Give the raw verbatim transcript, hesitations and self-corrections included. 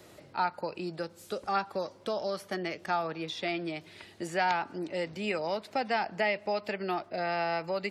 Ako, i do to, ako to ostane kao rješenje za dio otpada, da je potrebno uh, voditi